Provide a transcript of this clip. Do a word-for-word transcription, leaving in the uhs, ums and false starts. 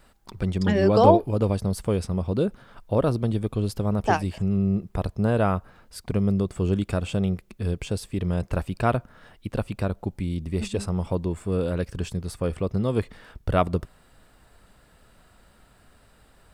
będzie mogli ładu- ładować nam swoje samochody oraz będzie wykorzystywana tak. przez ich partnera, z którym będą tworzyli car sharing przez firmę Traficar i Traficar kupi dwieście mhm. samochodów elektrycznych do swojej floty nowych. Prawdopodobnie